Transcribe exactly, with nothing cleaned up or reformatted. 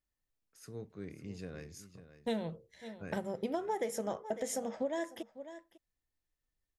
すごくいいじゃないですか。うん。はい。あの、今までその、私そのホラー系